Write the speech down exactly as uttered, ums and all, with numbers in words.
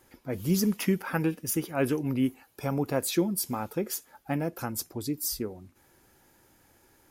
Bei diesem Typ handelt es sich also um die Permutationsmatrix einer Transposition.